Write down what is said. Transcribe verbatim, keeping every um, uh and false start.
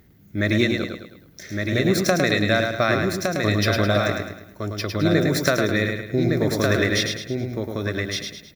Meriendo. Me gusta merendar pan me gusta con chocolate, con chocolate. Y me gusta beber un poco de leche, un poco de leche.